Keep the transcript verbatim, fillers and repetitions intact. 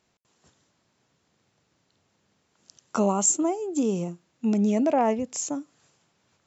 классная идея мне нравится